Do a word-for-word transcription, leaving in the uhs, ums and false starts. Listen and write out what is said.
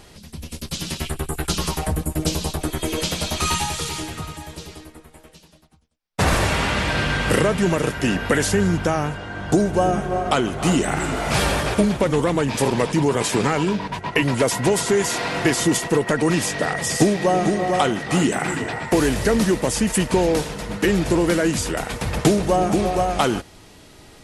Radio Martí presenta Cuba al Día, un panorama informativo nacional en las voces de sus protagonistas. Cuba, Cuba al Día, por el cambio pacífico dentro de la isla. Cuba, Cuba al Día.